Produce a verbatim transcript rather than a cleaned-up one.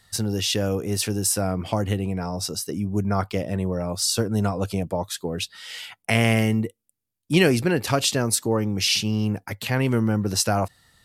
listen to this show is for this um, hard-hitting analysis that you would not get anywhere else, certainly not looking at box scores. And, you know, he's been a touchdown scoring machine. I can't even remember the stat off